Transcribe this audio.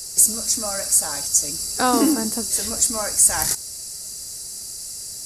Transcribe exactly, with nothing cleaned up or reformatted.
It's much more exciting. Oh, fantastic. It's much more exciting.